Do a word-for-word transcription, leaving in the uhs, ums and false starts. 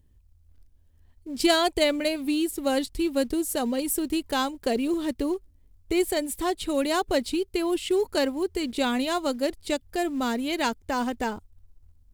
જ્યાં તેમણે વીસ વર્ષથી વધુ સમય સુધી કામ કર્યું હતું તે સંસ્થા છોડ્યા પછી તેઓ શું કરવું તે જાણ્યા વગર ચક્કર માર્યે રાખતા હતા.